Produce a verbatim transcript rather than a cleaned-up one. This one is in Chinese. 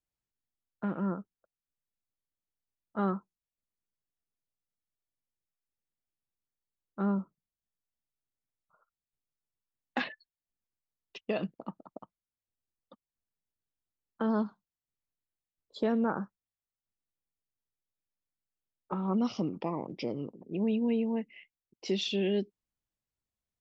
嗯嗯嗯嗯，天呐，嗯，天呐，啊，那很棒，真的，因为因为因为其实